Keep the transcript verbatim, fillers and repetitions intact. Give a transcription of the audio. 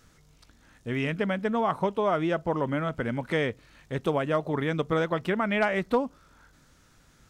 Evidentemente no bajó todavía, por lo menos esperemos que esto vaya ocurriendo, pero de cualquier manera esto